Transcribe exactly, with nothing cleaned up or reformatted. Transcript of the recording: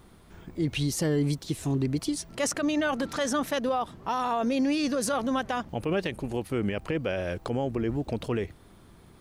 Et puis ça évite qu'ils font des bêtises. Qu'est-ce qu'un mineur de treize ans fait dehors? Ah, minuit, deux heures du matin. On peut mettre un couvre-feu, mais après, ben, comment voulez-vous contrôler?